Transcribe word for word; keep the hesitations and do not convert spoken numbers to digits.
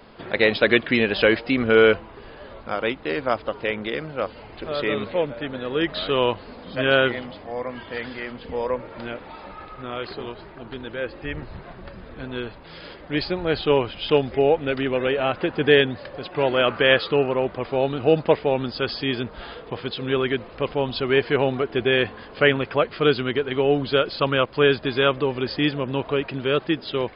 against a good Queen of the South team who, uh, right Dave, after ten games, or took the uh, same... the form team in the league, right. so... Six yeah. games for them, ten games for them. Yeah. No, so they've been the best team in the recently, so so important that we were right at it today, and it's probably our best overall performance, home performance this season. We've had some really good performance away from home, but today finally clicked for us and we get the goals that some of our players deserved over the season. We've not quite converted, so